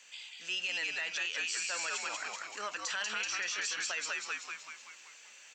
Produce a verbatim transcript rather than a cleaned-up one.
vegan and veggie, and so much more. You'll have a ton of nutritious and flavorful